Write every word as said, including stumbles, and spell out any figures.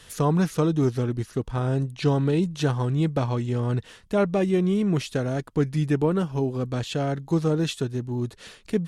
سامن سال دو هزار و بیست و پنج جامعه جهانی بهائیان در بیانیه مشترک با دیدبان حقوق بشر گزارش داده بود که